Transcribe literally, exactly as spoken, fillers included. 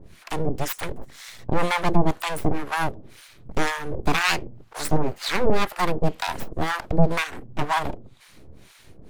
and distant. You know, maybe there were things that I wrote um, that I was like, I'm never going to get that. Well, it didn't matter. I wrote it.